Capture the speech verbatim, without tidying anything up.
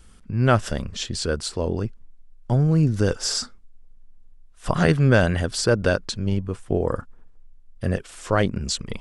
"Nothing," she said slowly. "Only this. Five men have said that to me before, and it frightens me."